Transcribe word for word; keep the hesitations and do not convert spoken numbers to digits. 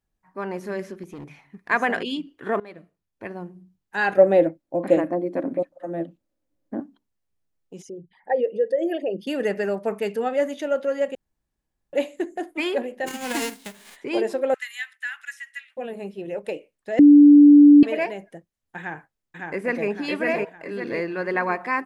Con eso es suficiente. Ah, bueno, Exacto. y romero, perdón. Ah, romero, ok. Ajá, tantito romero, Romero. ¿no? Y sí. Ah, yo, yo te dije el jengibre, pero porque tú me habías dicho el otro día que Sí, ahorita no me lo has dicho. Por sí, eso que lo tenía, estaba presente con el jengibre. Ok, entonces, jengibre esta. Ajá, ajá. es el ok, jengibre, ajá, el- el- lo del aguacate.